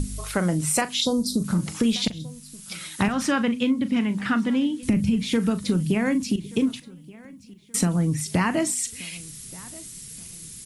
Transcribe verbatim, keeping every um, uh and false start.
from inception to completion. I also have an independent company that takes your book to a guaranteed selling status.